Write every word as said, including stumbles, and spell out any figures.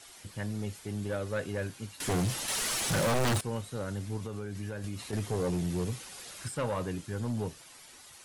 kendi mesleğimi biraz daha ilerletmek istiyorum. Yani ondan sonrası hani burada böyle güzel bir işleri kovalayayım diyorum. Kısa vadeli planım bu.